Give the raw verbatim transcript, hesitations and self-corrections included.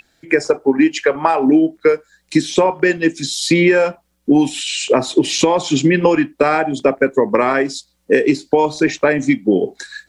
essa política maluca que só beneficia os, as, os sócios minoritários da Petrobras, é, possa estar em vigor.